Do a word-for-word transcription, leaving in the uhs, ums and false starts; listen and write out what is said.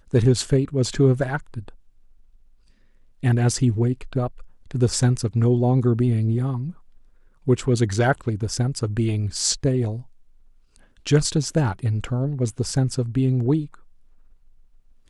that his fate was to have acted. And as he waked up to the sense of no longer being young, which was exactly the sense of being stale, just as that, in turn, was the sense of being weak.